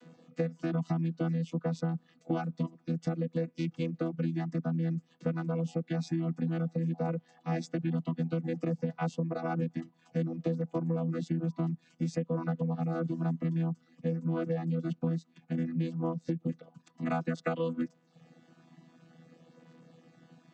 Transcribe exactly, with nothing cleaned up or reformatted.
Tercero, Hamilton en su casa. Cuarto, Charles Leclerc. Y quinto, brillante también, Fernando Alonso, que ha sido el primero en felicitar a este piloto que en dos mil trece asombraba a Vettel en un test de Fórmula uno en Silverstone y se corona como ganador de un gran premio eh, nueve años después en el mismo circuito. Gracias, Carlos.